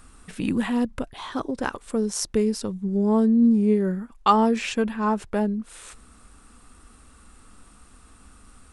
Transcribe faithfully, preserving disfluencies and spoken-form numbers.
If you had but held out for the space of one year, I should have been